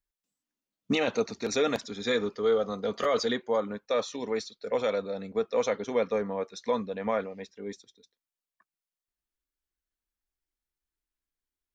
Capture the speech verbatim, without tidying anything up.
Nimetatutel see õnnestus ja seetõttu võivad nad neutraalse lipu all nüüd taas suurvõistlustel osaleda ning võtta osa ka suvel toimuvatest Londoni maailmameistrivõistlustest.